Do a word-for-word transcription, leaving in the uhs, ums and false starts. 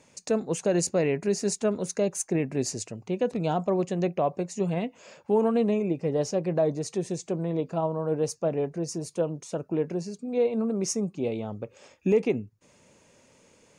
System, उसका respiratory system, उसका excretory system, ठीक है। तो यहाँ पर वो चंद एक टॉपिक्स जो हैं वो उन्होंने नहीं लिखे, जैसा कि डाइजेस्टिव सिस्टम नहीं लिखा उन्होंने, रेस्पिरेटरी सिस्टम, सर्कुलेटरी सिस्टम, ये इन्होंने मिसिंग किया यहाँ पे। लेकिन